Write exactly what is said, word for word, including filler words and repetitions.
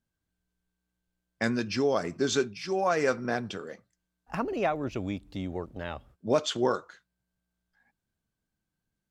and the joy. There's a joy of mentoring. How many hours a week do you work now? What's work?